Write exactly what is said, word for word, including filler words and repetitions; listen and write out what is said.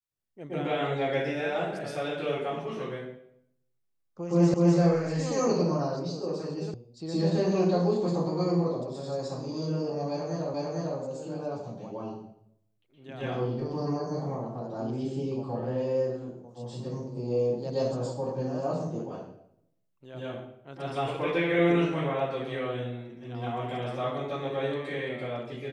En En plan, plan, ¿la que tiene Dan está dentro del campus o qué? Pues, pues la verdad es que no lo tengo nada visto. O sea, yo eso- si no estoy dentro del campus, pues tampoco me importa mucho, ¿sabes? A mí lo de moverme, la verme, la verdad es que me da bastante igual. Ya. Tipo, yo puedo moverme como haga falta, en bici, correr, o si tengo que pillar transporte, me da bastante igual. Ya. Ya. El El transporte transporte creo que no es muy barato, tío, en, en Dinamarca. Me estaba contando Cayo que cada ticket